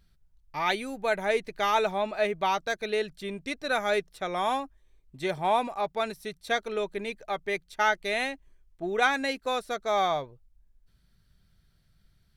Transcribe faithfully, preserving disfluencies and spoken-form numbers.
आयु बढ़ैत काल हम एहि बातक लेल चिन्तित रहैत छलहुँ जे हम अपन शिक्षक लोकनिक अपेक्षाकेँ पूरा नहि कऽ सकब।